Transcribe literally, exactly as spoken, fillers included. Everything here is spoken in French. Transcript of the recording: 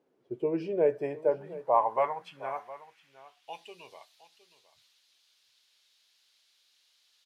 Cette origine a été établie par Valentina Antonova.